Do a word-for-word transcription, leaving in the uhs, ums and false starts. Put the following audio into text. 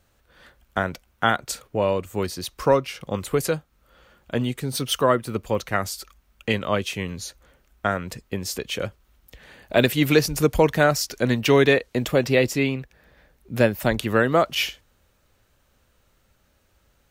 and at Wild Voices Proj on Twitter, and you can subscribe to the podcast in iTunes and in Stitcher. And if you've listened to the podcast and enjoyed it in twenty eighteen, then thank you very much.